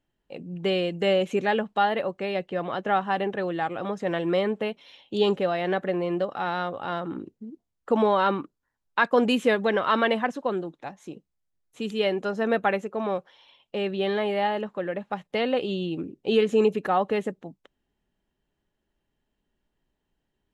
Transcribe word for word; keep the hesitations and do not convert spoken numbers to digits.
eh, de, de decirle a los padres, ok, aquí vamos a trabajar en regularlo emocionalmente y en que vayan aprendiendo a, a, mm, como a, a condicionar, bueno, a manejar su conducta, sí. Sí, sí, entonces me parece como eh, bien la idea de los colores pasteles y, y el significado que se, pu-